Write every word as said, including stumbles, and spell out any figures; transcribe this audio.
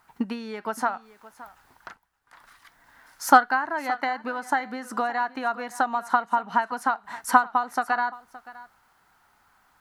दिइएको छ। सरकार र यातायात व्यवसाय बीच गैराती अबेरसम्म छलफल भएको छ। छलफल सकारात्मक